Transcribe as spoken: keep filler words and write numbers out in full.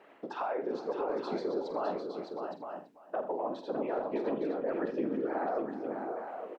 Tithe is the Lord Jesus' mine. That belongs to me. I've given you everything you have.